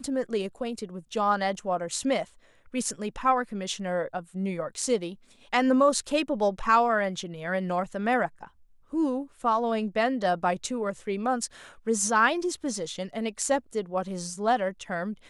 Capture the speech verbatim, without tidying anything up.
intimately acquainted with John Edgewater Smith, recently Power Commissioner of New York City, and the most capable power engineer in North America, who, following Benda by two or three months, resigned his position and accepted what his letter termed